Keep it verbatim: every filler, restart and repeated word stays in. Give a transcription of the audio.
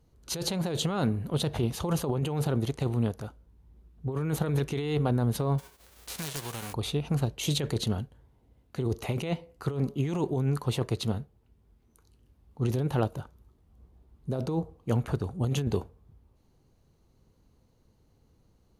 지자체 행사였지만 어차피 서울에서 원정 온 사람들이 대부분이었다. 모르는 사람들끼리 만나면서 친해져 보라는 것이 행사 취지였겠지만, 그리고 대개 그런 이유로 온 것이었겠지만 우리들은 달랐다. 나도 영표도 원준도